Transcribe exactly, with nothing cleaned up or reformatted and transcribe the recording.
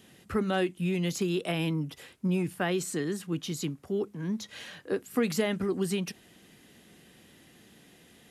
promote unity and new faces, which is important. Uh, for example, it was interesting.